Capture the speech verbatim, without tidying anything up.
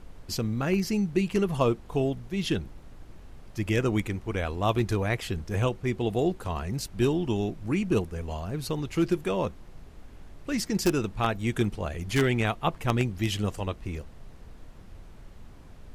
this amazing beacon of hope called Vision. Together we can put our love into action to help people of all kinds build or rebuild their lives on the truth of God. Please consider the part you can play during our upcoming Vision-a-thon appeal.